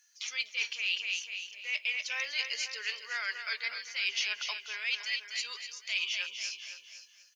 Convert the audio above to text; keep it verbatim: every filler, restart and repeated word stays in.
Three decades, the entirely student-run organization operated two stations.